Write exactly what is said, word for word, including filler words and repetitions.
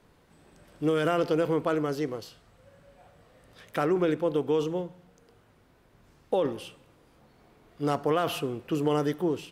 νοερά να τον έχουμε πάλι μαζί μας. Καλούμε λοιπόν τον κόσμο, όλους, να απολαύσουν τους μοναδικούς